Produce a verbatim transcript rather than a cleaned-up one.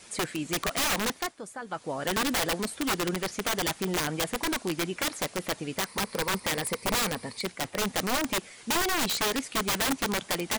fisico e ha un effetto salvacuore, lo rivela uno studio dell'Università della Finlandia, secondo cui dedicarsi a questa attività quattro volte alla settimana per circa trenta minuti diminuisce il rischio di eventi e mortalità